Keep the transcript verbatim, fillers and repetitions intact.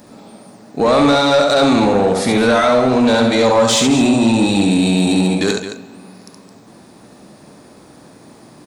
وما أمر فرعون برشيد